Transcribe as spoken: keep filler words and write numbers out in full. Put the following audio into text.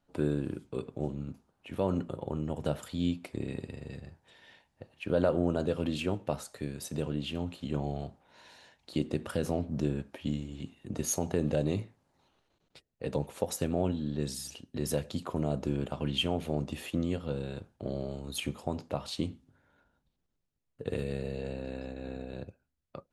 peu, euh, en, tu vois, en, en Nord d'Afrique, et, tu vois, là où on a des religions, parce que c'est des religions qui ont, qui étaient présentes depuis des centaines d'années. Et donc, forcément, les, les acquis qu'on a de la religion vont définir, euh, en une grande partie. Euh,